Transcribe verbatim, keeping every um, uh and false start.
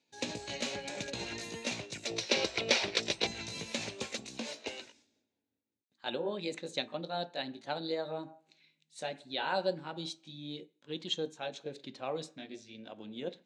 Hallo, hier ist Christian Konrad, dein Gitarrenlehrer. Seit Jahren habe ich die britische Zeitschrift Guitarist Magazine abonniert